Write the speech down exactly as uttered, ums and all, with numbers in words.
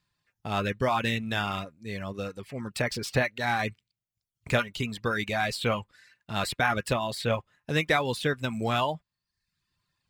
Uh, they brought in, uh, you know, the, the former Texas Tech guy, kind of Kingsbury guy, so uh, Spavital. So I think that will serve them well.